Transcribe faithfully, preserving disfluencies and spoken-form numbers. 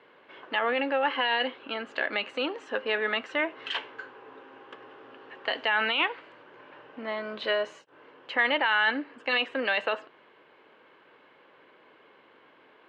Now we're going to go ahead and start mixing. So if you have your mixer, put that down there, and then just turn it on. It's going to make some noise. I'll